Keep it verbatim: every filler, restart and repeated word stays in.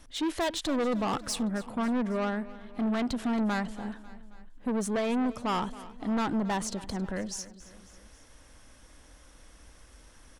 She fetched a little box from her corner drawer and went to find Martha, who was laying the cloth and not in the best of tempers.